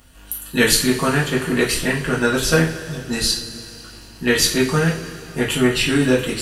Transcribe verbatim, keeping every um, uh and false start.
Let's click on it. It will extend to another side like this. Let's click on it. It will show you the text.